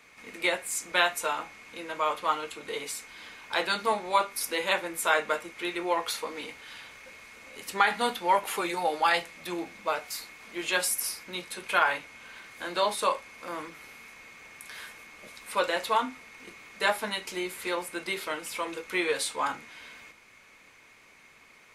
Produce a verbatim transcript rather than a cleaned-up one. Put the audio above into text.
it gets better in about one or two days. I don't know what they have inside, but it really works for me. It might not work for you, or might do, but you just need to try. And also um, for that one, it definitely feels the difference from the previous one.